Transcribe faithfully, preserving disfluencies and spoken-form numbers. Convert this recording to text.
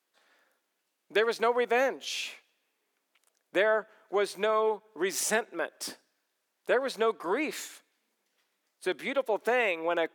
There was no revenge. There was no resentment. There was no grief. It's a beautiful thing when a